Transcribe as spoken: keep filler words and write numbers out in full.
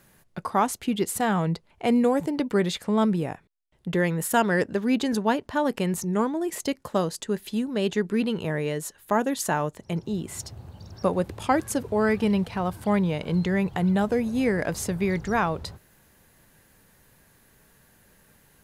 across Puget Sound, and north into British Columbia. During the summer, the region's white pelicans normally stick close to a few major breeding areas farther south and east. But with parts of Oregon and California enduring another year of severe drought,